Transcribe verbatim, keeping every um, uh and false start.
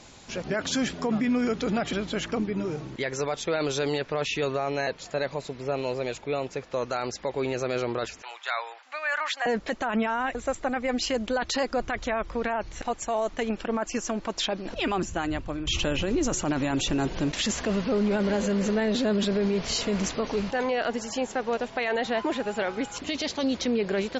Jak coś kombinują, to znaczy, że coś kombinują. Jak zobaczyłem, że mnie prosi o dane czterech osób ze mną zamieszkujących, to dałem spokój i nie zamierzam brać w tym udziału. Były różne pytania. Zastanawiam się, dlaczego takie akurat, po co te informacje są potrzebne. Nie mam zdania, powiem szczerze, nie zastanawiałam się nad tym. Wszystko wypełniłam razem z mężem, żeby mieć święty spokój. Dla mnie od dzieciństwa było to wpajane, że muszę to zrobić. Przecież to niczym nie grozi, to